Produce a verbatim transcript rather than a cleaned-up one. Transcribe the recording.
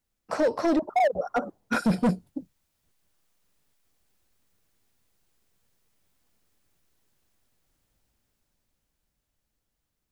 扣扣就扣了。